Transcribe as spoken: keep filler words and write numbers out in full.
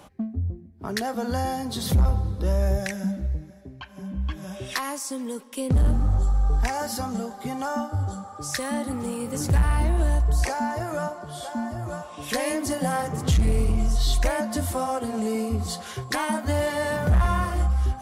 On Neverland, just float there. As I'm looking up, as I'm looking up, suddenly the sky erupts, sky erupts. Flames that light the trees, spread to fallen leaves. Now they're right